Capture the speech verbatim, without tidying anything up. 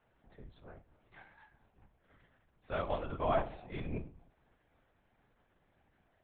So on the device in